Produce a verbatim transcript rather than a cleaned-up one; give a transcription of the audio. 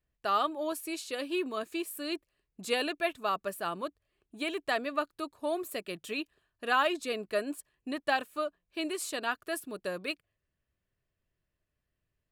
تام اوس یہِ شٲہی معٲفی سۭتۍ جیلہٕ پٮ۪ٹھٕ واپس آمُت ییٚلہِ تمہِ وقتُک ہوم سیکرٹری رائے جینکنز نہِ طرفہٕ ہٕنٛدِس شناختس مُطٲبق۔